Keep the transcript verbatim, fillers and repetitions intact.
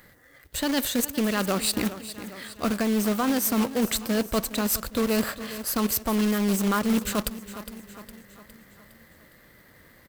Przede wszystkim radośnie. Organizowane są uczty, podczas których są wspominani zmarli przodkowie.